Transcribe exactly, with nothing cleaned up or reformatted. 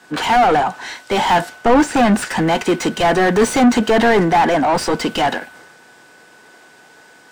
parallel. They have both ends connected together, this end together and that end also together.